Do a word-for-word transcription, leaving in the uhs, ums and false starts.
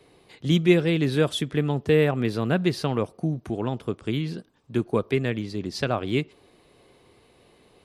Libérer les heures supplémentaires mais en abaissant leurs coûts pour l'entreprise, de quoi pénaliser les salariés.